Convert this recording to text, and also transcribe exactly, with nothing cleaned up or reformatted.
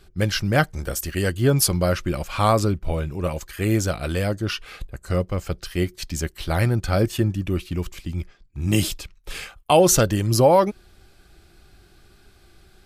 Menschen merken das, die reagieren zum Beispiel auf Haselpollen oder auf Gräser allergisch. Der Körper verträgt diese kleinen Teilchen, die durch die Luft fliegen, nicht. Außerdem sorgen